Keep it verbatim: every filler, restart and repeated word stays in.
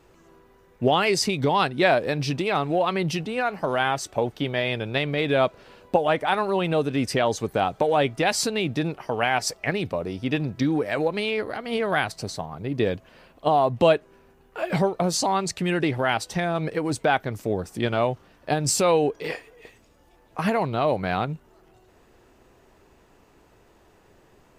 Why is he gone? Yeah, and Jidion, well, I mean, Jidion harassed Pokimane, and they made it up. But, like, I don't really know the details with that. But, like, Destiny didn't harass anybody. He didn't do... Well, I mean, I mean, he harassed Hassan. He did. Uh, but Hassan's community harassed him. It was back and forth, you know? And so, it, I don't know, man.